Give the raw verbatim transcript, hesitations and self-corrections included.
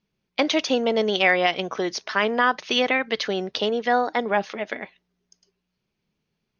Entertainment in the area includes Pine Knob Theatre between Caneyville and Rough River.